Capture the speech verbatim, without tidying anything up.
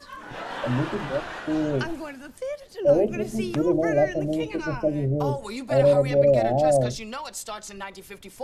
I'm going to the theater tonight. I'm going to see you, Bernard, and the King and I. Oh, well, you better hurry up and get her dressed, because you know it starts in nineteen fifty-four.